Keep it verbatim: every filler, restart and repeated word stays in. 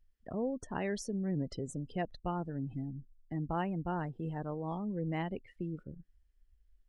The old tiresome rheumatism kept bothering him, and by and by he had a long rheumatic fever.